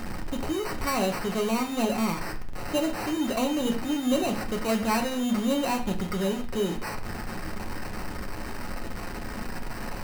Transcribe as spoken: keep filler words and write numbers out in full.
The King's palace was a long way off, yet it seemed only a few minutes before gathering grew up at the great gate.